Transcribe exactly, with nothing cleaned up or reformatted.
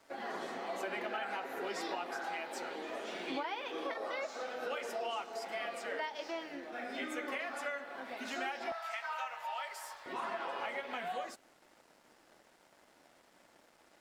So I think I might have voice box cancer. What cancer? Voice box cancer. That even... It's a cancer. Okay. Could you imagine Ken without a voice? I get my voice